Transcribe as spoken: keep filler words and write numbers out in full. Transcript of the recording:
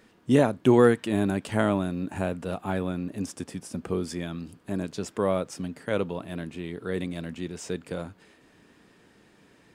Yeah, Doric and uh, Carolyn had the Island Institute Symposium, and it just brought some incredible energy, writing energy to Sitka.